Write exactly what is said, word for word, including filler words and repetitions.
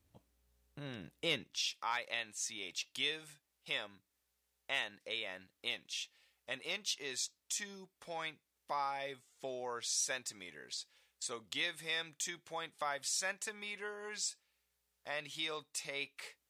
Mm, inch, I N C H. Give him, N A N, inch. An inch is two point five four centimeters. So give him two point five centimeters, and he'll take